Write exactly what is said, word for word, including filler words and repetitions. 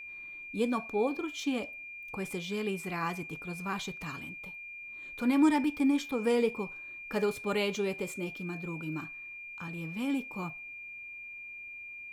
jedno područje koje se želi izraziti kroz vaše talente. To ne mora biti nešto veliko kada uspoređujete s nekima drugima, ali je veliko